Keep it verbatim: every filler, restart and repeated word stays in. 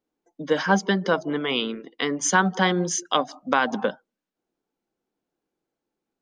the husband of Nemain, and sometimes of Badb.